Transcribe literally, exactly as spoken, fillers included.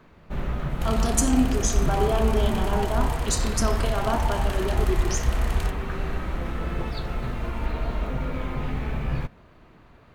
Hautatzen dituzun baliabideen arabera, hizkuntza aukera bat baino gehiago dituzu.